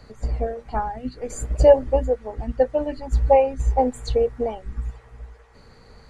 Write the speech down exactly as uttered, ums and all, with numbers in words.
His heritage is still visible in the village's place and street names.